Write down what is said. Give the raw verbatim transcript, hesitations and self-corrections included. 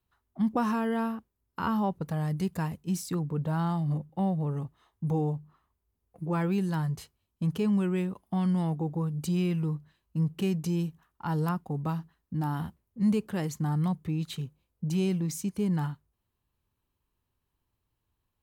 Mpaghara ahọpụtara dịka isi obodo ọhụrụ bụ Gwariland, nke nwere ọnụọgụgụ dị elu nke ndị Alakụba na Ndị Kraịstị na-anọpụ iche dị elu site na